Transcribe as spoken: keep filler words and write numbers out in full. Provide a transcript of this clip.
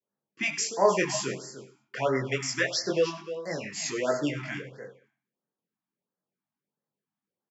Pig's organ soup, curry mixed vegetable, and soya bean curry.